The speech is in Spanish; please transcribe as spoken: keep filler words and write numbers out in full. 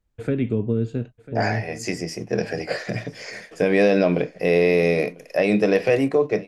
Teleférico puede ser. Ah, O... eh, sí, sí, sí, teleférico. Se me olvidó el nombre. Eh, hay un teleférico que